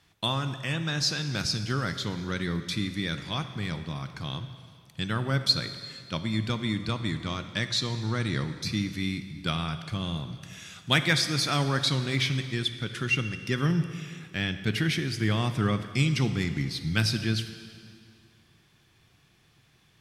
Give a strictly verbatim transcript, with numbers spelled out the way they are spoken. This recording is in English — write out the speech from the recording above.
on M S N Messenger, X Zone Radio T V at hotmail dot com, and our website, w w w dot x zone radio t v dot com. My guest this hour, X Zone Nation, is Patricia McGivern, and Patricia is the author of Angel Babies, Messages